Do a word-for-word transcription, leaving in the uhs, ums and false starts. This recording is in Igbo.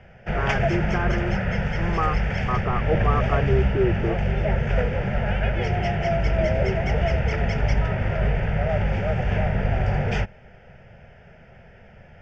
na-adịkarị mma maka ụmụaka na-eto eto.